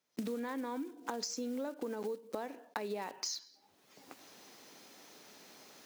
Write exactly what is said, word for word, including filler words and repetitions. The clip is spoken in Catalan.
Donà nom al cingle conegut per aiats.